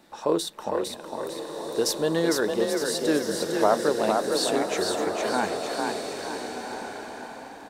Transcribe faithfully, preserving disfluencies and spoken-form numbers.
Host cornea. This maneuver gives the student the proper length of suture for time.